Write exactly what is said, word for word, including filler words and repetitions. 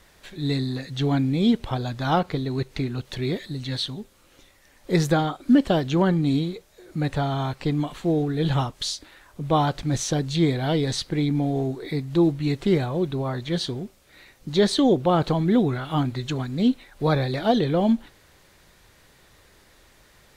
lil-Ġwanni bħala dak li wittilu t-triq li Ġesu. Iżda meta Ġwanni meta kien maqful il-ħabs bat messaġġiera jesprimu id-dubji tiegħu dwar Ġesu, Ġesu bathom lura għand Ġwanni wara li qalilhom